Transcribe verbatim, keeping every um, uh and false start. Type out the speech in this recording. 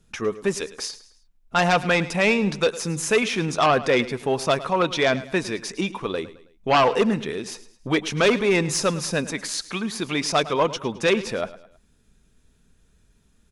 of physics. I have maintained that sensations are data for psychology and physics equally, while images, which may be in some sense exclusively psychological data,